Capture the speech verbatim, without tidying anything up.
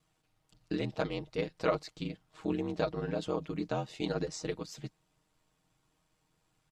Lentamente, Trotsky fu limitato nella sua autorità fino ad essere costretto